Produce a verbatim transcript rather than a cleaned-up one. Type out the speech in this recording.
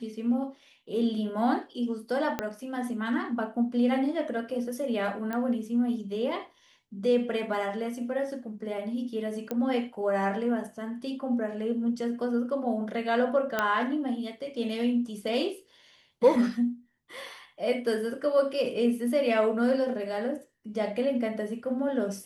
muchísimo el limón y justo la próxima semana va a cumplir años. Yo creo que eso sería una buenísima idea de prepararle así para su cumpleaños y quiero así como decorarle bastante y comprarle muchas cosas como un regalo por cada año. Imagínate, tiene veintiséis. Uf, Entonces como que este sería uno de los regalos, ya que le encanta así como los